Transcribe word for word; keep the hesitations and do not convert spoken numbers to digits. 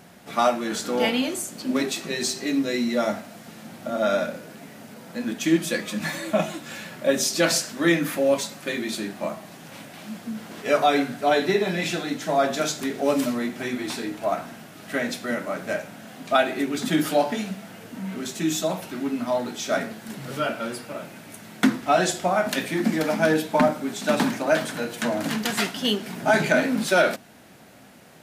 hardware store, Denny's, which is in the uh, uh, in the tube section. It's just reinforced P V C pipe. I, I did initially try just the ordinary P V C pipe, transparent like that, but it was too floppy, it was too soft, it wouldn't hold its shape. What about hose pipe? Hose pipe, if you can get a hose pipe which doesn't collapse, that's fine. It doesn't kink. Okay, so